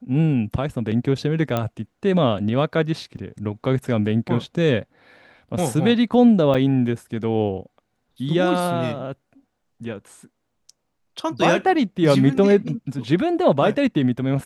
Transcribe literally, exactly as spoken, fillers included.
うん、Python 勉強してみるかって言って、まあ、にわか知識でろっかげつかん勉強はい。して、まあ、滑はいはい。り込んだはいいんですけど、いすごいっすね。やー、いや、つちゃんとやり、バイタリティは自分認め、で勉強。自分でもバイタはい。リティ認めます